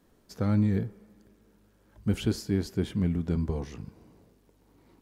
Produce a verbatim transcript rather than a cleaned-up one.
stanie. My wszyscy jesteśmy ludem Bożym.